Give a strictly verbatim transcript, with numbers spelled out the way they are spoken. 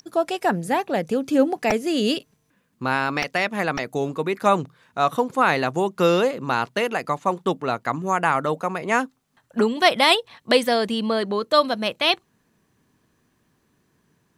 Có cái cảm giác là thiếu thiếu một cái gì ý. Mà mẹ Tép hay là mẹ Cốm có biết không, à, không phải là vô cớ ấy, mà Tết lại có phong tục là cắm hoa đào đâu các mẹ nhá. Đúng vậy đấy, bây giờ thì mời bố Tôm và mẹ Tép